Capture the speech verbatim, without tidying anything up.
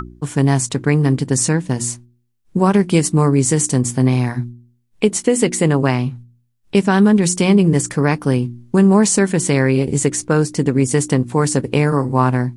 finesse to bring them to the surface. Water gives more resistance than air. It's physics in a way. If I'm understanding this correctly, when more surface area is exposed to the resistant force of air or water,